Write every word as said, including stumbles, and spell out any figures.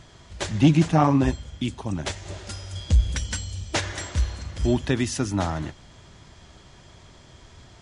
Digitalne ikone. Putevi saznanja.